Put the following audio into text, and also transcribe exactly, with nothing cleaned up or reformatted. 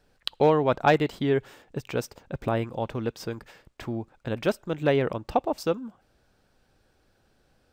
Or what I did here is just applying auto lip sync to an adjustment layer on top of them.